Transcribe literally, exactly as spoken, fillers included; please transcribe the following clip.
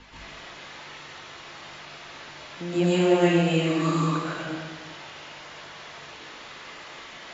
Не